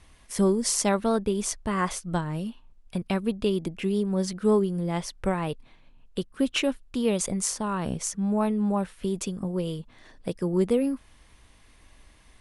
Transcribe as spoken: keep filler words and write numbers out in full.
So several days passed by, and every day the dream was growing less bright. A creature of tears and sighs, more and more fading away, like a withering